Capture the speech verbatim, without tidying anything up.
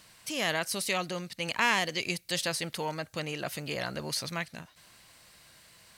att social dumpning är det yttersta symptomet på en illa fungerande bostadsmarknad?